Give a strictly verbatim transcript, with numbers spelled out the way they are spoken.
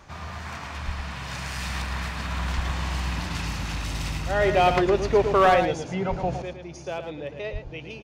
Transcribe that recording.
All right, Aubrey, let's go for riding this beautiful fifty-seven. The hit, the heat